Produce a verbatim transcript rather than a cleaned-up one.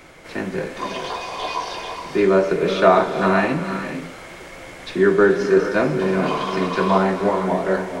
Tend to be less of a shock, nine, to your bird system. They don't seem to mind warm water.